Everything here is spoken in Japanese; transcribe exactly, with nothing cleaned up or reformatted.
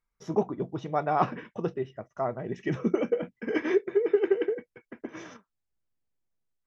すごく横島なことでしか使わないですけど